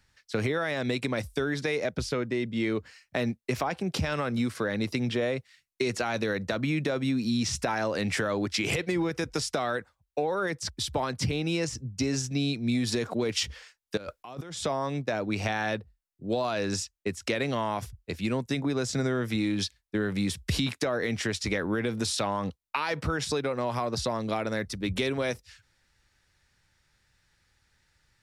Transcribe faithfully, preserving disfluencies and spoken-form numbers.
So here I am making my Thursday episode debut. And if I can count on you for anything, Jay, it's either a W W E style intro, which you hit me with at the start, or it's spontaneous Disney music, which the other song that we had was It's Getting Off. If you don't think we listen to the reviews, the reviews piqued our interest to get rid of the song. I personally don't know how the song got in there to begin with.